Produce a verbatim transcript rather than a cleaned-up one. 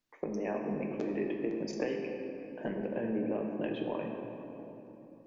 from the album included "Big Mistake" and "Only Love Knows Why".